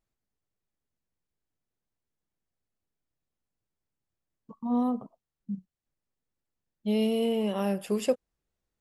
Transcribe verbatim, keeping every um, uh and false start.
아, 예, 아, 좋으셨.